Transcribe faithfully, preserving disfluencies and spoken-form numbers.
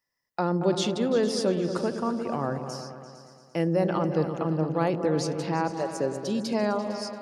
Um, what you do is, so you click on the art, and then on the on the right, there's a tab that says Details.